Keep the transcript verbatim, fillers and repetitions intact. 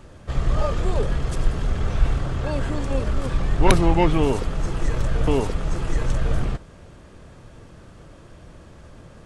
Bonjour, bonjour. bonjour.